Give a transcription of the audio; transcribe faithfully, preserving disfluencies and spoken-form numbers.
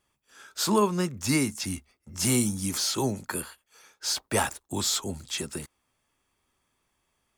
Словно дети, деньги в сумках спят у сумчатых.